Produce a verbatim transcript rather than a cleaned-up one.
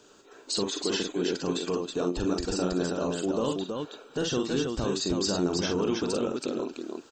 სოხს ქვეშ თავის პროდუქტიან თემატიკას არანაირად არ უყუდავთ და შეუძლიათ თავისი მზა ნამუშევარი უწარებთ კინო.